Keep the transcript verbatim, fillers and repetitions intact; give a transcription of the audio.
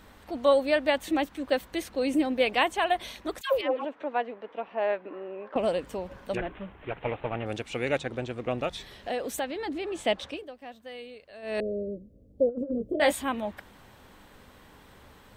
bo uwielbia trzymać piłkę w pysku i z nią biegać, ale no kto wie, może wprowadziłby trochę kolorytu do jak, meczu. Jak to losowanie będzie przebiegać? Jak będzie wyglądać? Ustawimy dwie miseczki, do każdej yy, tyle samo